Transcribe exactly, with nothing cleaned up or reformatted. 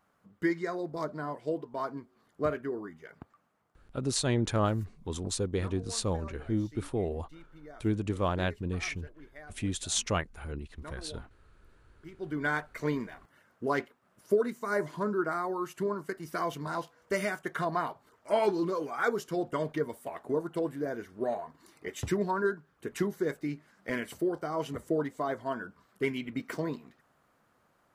big yellow button out, hold the button, let it do a regen. At the same time was also beheaded the soldier who, before, through the divine admonition, refused to strike the Holy Confessor. People do not clean them. Like forty-five hundred hours, two hundred fifty thousand miles, they have to come out. Oh, well, no, I was told don't give a fuck. Whoever told you that is wrong. It's two hundred to two fifty, and it's four thousand to forty-five hundred. They need to be cleaned.